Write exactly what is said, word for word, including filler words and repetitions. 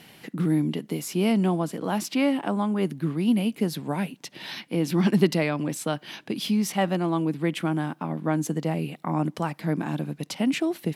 groomed this year, nor was it last year, along with Green Acres Right is run of the day on Whistler, but Hughes Heaven along with Ridge Runner are runs of the day on Blackcomb out of a potential fifty